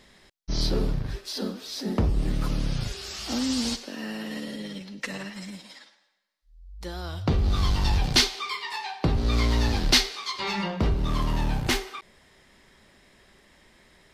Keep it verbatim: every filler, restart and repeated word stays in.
So, so cynical. I'm a bad guy. Duh.